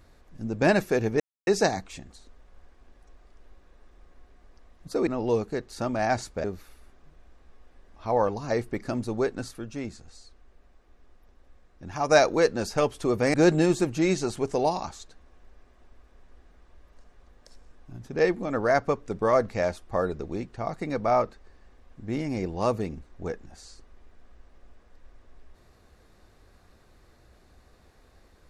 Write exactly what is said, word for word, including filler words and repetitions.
and the benefit of his actions. So we're going to look at some aspect of how our life becomes a witness for Jesus, and how that witness helps to evangelize the good news of Jesus with the lost. And today we're going to wrap up the broadcast part of the week talking about being a loving witness.